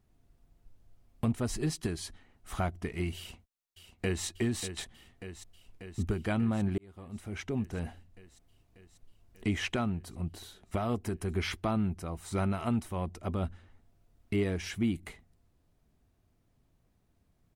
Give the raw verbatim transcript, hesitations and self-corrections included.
»Und was ist es?« fragte ich. »Es ist«, begann mein Lehrer und verstummte. Ich stand und wartete gespannt auf seine Antwort, aber er schwieg.